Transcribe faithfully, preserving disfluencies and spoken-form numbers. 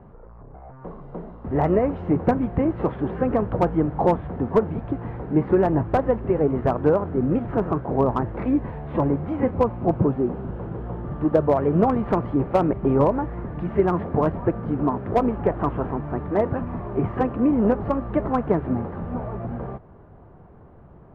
La neige s'est invitée sur ce cinquante-troisième cross de Volvic, mais cela n'a pas altéré les ardeurs des mille cinq cents coureurs inscrits sur les dix épreuves proposées. Tout d'abord les non licenciés femmes et hommes qui s'élancent pour respectivement trois mille quatre cent soixante-cinq mètres et cinq mille neuf cent quatre-vingt-quinze mètres.